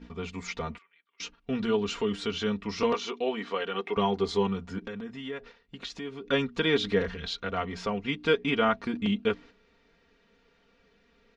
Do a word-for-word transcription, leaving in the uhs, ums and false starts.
dos Estados Unidos. Um deles foi o sargento Jorge Oliveira, natural da zona de Anadia e que esteve em três guerras: Arábia Saudita, Iraque e Afeganistão.